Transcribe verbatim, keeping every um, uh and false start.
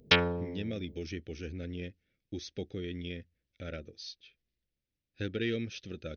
nemali Božie požehnanie, uspokojenie a radosť. Hebrejom štvrtá